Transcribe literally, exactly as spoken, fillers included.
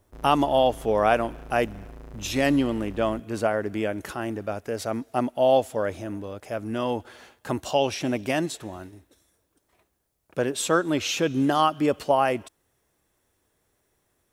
I'm all for, I don't, I genuinely don't desire to be unkind about this. I'm, I'm all for a hymn book, have no compulsion against one. But it certainly should not be applied